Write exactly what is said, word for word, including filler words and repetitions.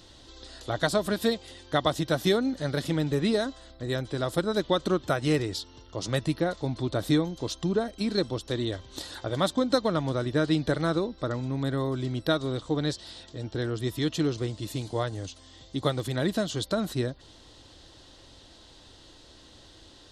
La casa ofrece capacitación en régimen de día mediante la oferta de cuatro talleres: cosmética, computación, costura y repostería. Además cuenta con la modalidad de internado para un número limitado de jóvenes entre los dieciocho y los veinticinco años. Y cuando finalizan su estancia,